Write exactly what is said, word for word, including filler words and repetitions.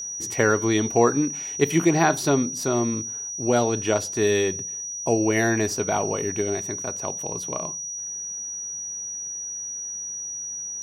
It's terribly important. If you can have some some well-adjusted awareness about what you're doing, I think that's helpful as well.